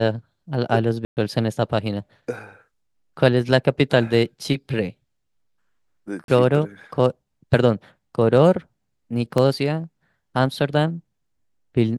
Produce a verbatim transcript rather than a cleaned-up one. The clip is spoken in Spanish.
a, a los Beatles en esta página. ¿Cuál es la capital de Chipre? De Cloro, Chipre. co- perdón, Coror, Nicosia, Ámsterdam, Vil-